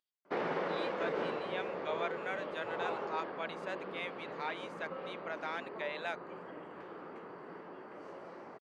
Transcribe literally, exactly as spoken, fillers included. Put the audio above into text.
ई अधिनियम governor general आ परिषद केँ विधायी शक्ति प्रदान कयलक।